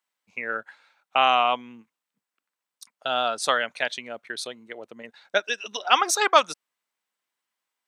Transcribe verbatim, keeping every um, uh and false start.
here. Um, uh, sorry, I'm catching up here so I can get what the main. I'm excited about this.